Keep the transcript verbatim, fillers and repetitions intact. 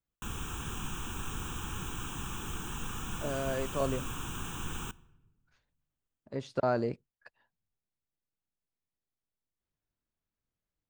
آه ايطاليا. قشطة عليك.